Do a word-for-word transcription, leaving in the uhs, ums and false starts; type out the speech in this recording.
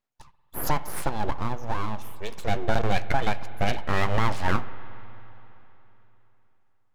Cette selle envoie ensuite les données collectées en agent